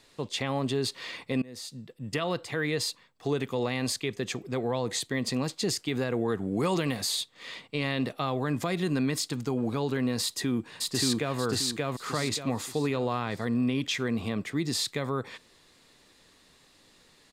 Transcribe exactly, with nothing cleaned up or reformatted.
challenges in this deleterious political landscape that, that we're all experiencing. Let's just give that a word, wilderness. And uh, we're invited in the midst of the wilderness to, to discover, discover Christ discover, more fully alive, our nature in him, to rediscover